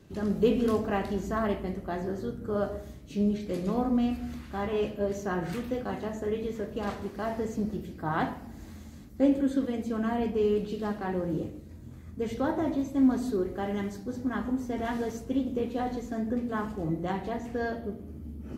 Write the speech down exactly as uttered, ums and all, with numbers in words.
Dăm debirocratizare, pentru că ați văzut că și niște norme care să ajute ca această lege să fie aplicată simplificat pentru subvenționare de gigacalorie. Deci toate aceste măsuri care le-am spus până acum se leagă strict de ceea ce se întâmplă acum, de această